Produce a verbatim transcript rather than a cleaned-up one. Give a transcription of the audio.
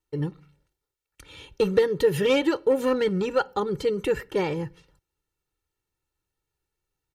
Ik ben tevreden over mijn nieuwe ambt in Turkije.